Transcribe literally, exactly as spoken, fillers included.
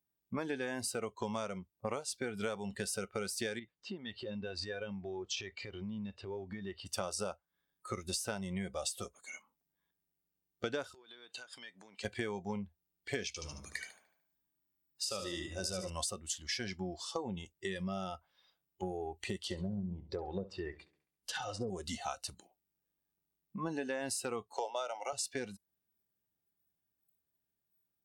من لەلایەن سەرۆک کۆمارم ڕاست پێدرابووم کە سەرپەرستیاری تیمێکی ئەندازیارم بۆ چێکردنی نەتەوە و گەلێکی تازە کوردستانی نوێ باستۆ بکرم. بەداخەوە لەوێ تاخمێک بوون کە پێوە بوون پێش بمن بکرن. ساڵی هەزار و نۆسەد و چل و شەش بوو خەونی ئێمە بۆ پێکێنانی دەوڵەتێک تازەوەدی هاتبوو. من لەلایەن سەرۆک کۆمارم ڕاست پێرد